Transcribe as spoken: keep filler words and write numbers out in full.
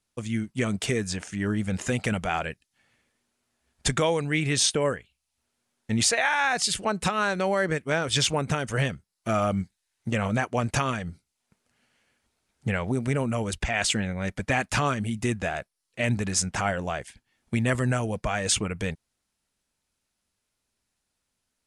of you young kids, if you're even thinking about it, to go and read his story. And you say, ah, it's just one time. Don't worry about it. Well, it's just one time for him. Um, you know, and that one time, you know, we, we don't know his past or anything like that, but that time he did that ended his entire life. We never know what Bias would have been.